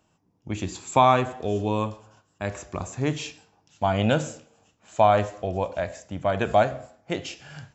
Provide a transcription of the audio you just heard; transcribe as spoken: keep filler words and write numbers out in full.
which is five over x plus h minus five over x divided by h.